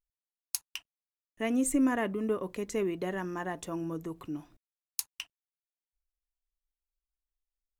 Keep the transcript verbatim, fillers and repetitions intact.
Ranyisi mar adundo oket e wi daram maratong' modhukno.